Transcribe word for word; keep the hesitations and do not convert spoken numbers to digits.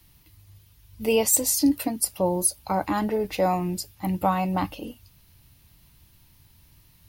The assistant principals are Andrew Jones and Brian Mackey.